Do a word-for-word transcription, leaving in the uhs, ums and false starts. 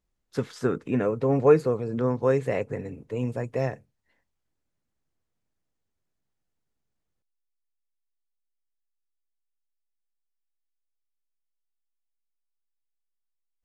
So, so you know, doing voiceovers and doing voice acting and things like that.